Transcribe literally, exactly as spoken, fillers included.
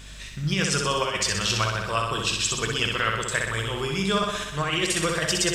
Не забывайте нажимать на колокольчик, чтобы не пропускать мои новые видео. Ну а если вы хотите